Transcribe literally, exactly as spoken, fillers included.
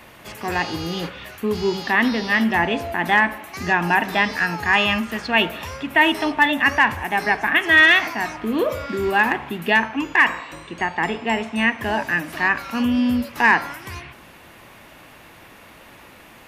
Sekolah ini. Hubungkan dengan garis pada gambar dan angka yang sesuai. Kita hitung paling atas. Ada berapa anak? Satu, dua, tiga, empat. Kita tarik garisnya ke angka empat.